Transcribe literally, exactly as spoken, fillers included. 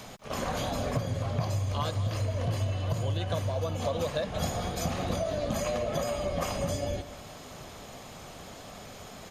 आज होली का पावन पर्व है।